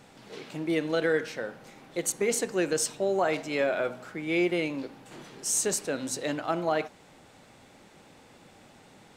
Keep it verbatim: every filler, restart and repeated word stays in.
It can be in literature. It's basically this whole idea of creating systems, and unlike